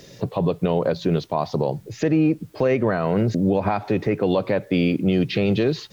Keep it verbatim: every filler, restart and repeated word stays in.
the public know as soon as possible. City playgrounds will have to take a look at the new changes